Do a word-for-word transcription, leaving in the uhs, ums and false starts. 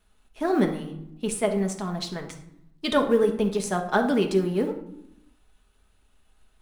Kilmeny, he said in astonishment. You don't really think yourself ugly, do you?